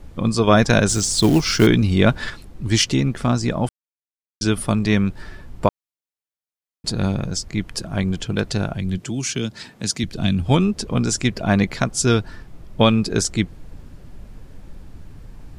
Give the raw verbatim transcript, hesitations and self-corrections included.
und so weiter. Es ist so schön hier. Wir stehen quasi auf diese von dem Bau. Es gibt eigene Toilette, eigene Dusche, es gibt einen Hund und es gibt eine Katze und es gibt